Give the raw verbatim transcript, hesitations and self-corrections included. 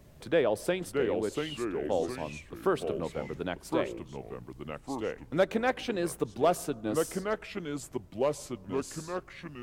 Today, All Saints Day, which falls on the first of November, the next day. And that connection is the blessedness. That connection is the blessedness.